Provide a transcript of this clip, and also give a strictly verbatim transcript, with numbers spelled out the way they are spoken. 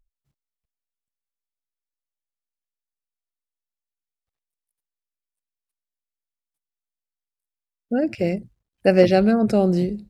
OK. J'avais jamais entendu.